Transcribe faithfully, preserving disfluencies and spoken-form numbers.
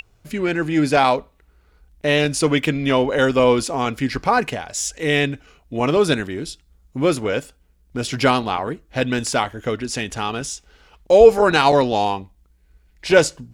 a few interviews out, and so we can, you know, air those on future podcasts. And one of those interviews was with Mister John Lowry, head men's soccer coach at Saint Thomas. Over an hour long, just